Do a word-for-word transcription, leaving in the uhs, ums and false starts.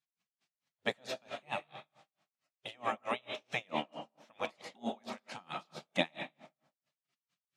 Because for him, you are a green field from which he always returns again.